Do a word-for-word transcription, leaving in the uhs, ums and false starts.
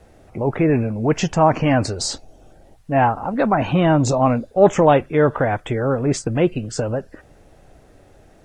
located in Wichita, Kansas. Now, I've got my hands on an ultralight aircraft here, or at least the makings of it.